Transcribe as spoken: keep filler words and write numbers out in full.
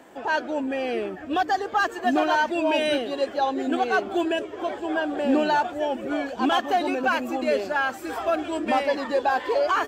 Pas gourmet. Matali parti de nous la gourmet. Nous pas gourmet contre nous même. Nous la prend but. Matali parti déjà. Six bonnes gourmet. Matali débarqué. Ah